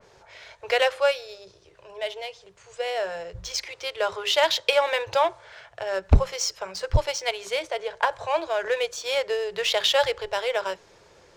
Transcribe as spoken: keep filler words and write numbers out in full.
Donc à la fois, il, on imaginait qu'ils pouvaient euh, discuter de leurs recherches et en même temps euh, professe- enfin, se professionnaliser, c'est-à-dire apprendre le métier de, de chercheur et préparer leur avenir.